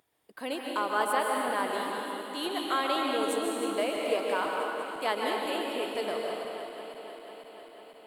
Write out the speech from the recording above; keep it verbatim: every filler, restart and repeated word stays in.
खणीत आवाजात म्हणाली, तीन आणे मोजून दिलंय त्येका, त्यांनी ते घेतलं.